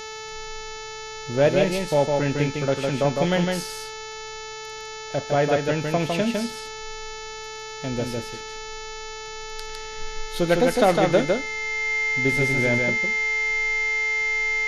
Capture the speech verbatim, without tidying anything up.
Variants for printing production documents. Apply the print functions, and that's it. So let us start with the business example.